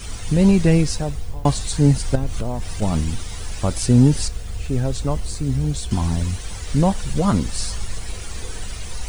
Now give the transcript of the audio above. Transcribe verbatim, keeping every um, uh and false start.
Many days have passed since that dark one, but since she has not seen him smile, not once.